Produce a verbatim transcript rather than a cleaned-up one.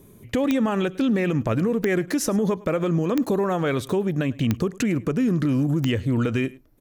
Victoria மாநிலத்தில் மேலும் பதினோரு பேருக்கு சமூக பரவல் மூலம் கொரோனா வைரஸ் கோவிட் நைன்டீன் தொற்று இருப்பது இன்று உறுதியாகியுள்ளது.